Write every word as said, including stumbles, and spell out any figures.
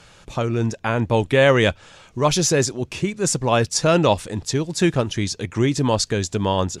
Poland and Bulgaria. Russia says it will keep the supplies turned off until the two countries agree to Moscow's demands